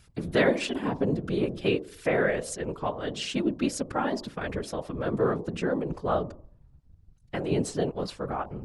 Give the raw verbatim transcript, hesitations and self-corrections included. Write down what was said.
If there should happen to be a Kate Ferris in college, she would be surprised to find herself a member of the German club. And the incident was forgotten.